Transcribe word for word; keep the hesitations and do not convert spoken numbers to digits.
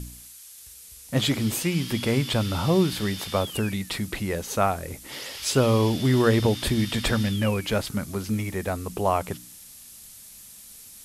As you can see, the gauge on the hose reads about thirty-two P S I, so we were able to determine no adjustment was needed on the block.